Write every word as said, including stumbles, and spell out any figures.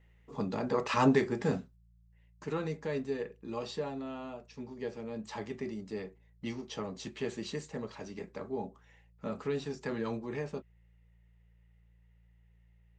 번도 안 되고 다 안 되거든. 그러니까 이제 러시아나 중국에서는 자기들이 이제 미국처럼 지피에스 시스템을 가지겠다고 어, 그런 시스템을 연구를 해서